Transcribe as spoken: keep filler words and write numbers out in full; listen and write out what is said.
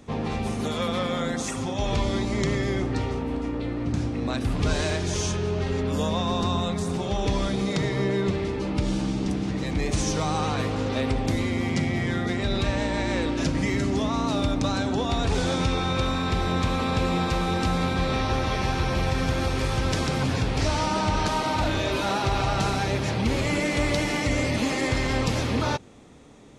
Thirst for you, my flesh longs for you in this dry and weary land. You are my water. God, I need you. My